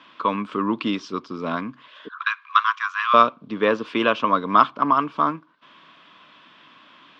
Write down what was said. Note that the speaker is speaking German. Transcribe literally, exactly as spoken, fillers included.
kommen für Rookies sozusagen. Man hat ja selber diverse Fehler schon mal gemacht am Anfang.